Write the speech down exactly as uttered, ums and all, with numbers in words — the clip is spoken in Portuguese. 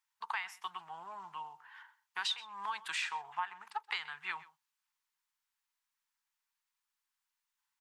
conhece todo mundo. Eu achei muito show, vale muito a pena, viu?